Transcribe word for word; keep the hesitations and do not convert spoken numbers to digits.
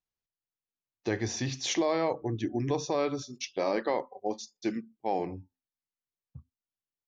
Der Gesichtsschleier und die Unterseite sind stärker rot-zimtbraun.